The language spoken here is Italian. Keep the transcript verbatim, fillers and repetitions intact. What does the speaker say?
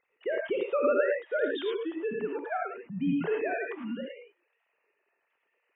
Ti ha chiesto ad Alexa e i suoi assistenti vocali di pregare con lei.